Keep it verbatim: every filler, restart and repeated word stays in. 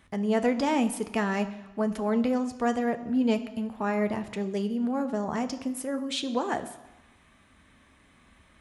"And the other day," said Guy, "when Thorndale's brother at Munich inquired after Lady Morville, I had to consider who she was."